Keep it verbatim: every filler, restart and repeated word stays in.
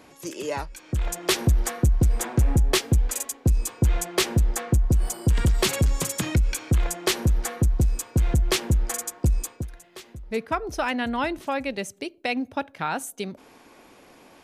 the ear. Willkommen zu einer neuen Folge des Big Bang Podcasts, dem